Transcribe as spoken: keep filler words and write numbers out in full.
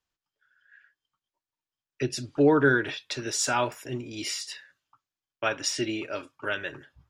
It's bordered to the south and east by the city of Bremen.